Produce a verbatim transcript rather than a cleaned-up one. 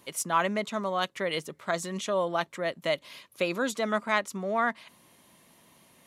It's not a midterm electorate. It's a presidential electorate that favors Democrats more.